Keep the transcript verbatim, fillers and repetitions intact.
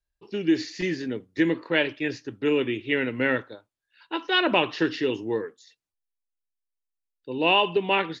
through this season of democratic instability here in America, I thought about Churchill's words. The law of democracy